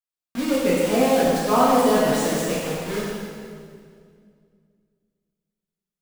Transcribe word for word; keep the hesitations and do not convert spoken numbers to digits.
You look as hale and strong as ever since they come through.